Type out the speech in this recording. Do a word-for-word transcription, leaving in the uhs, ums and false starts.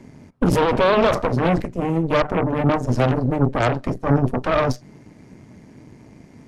y sobre todo las personas que tienen ya problemas de salud mental, que están enfocadas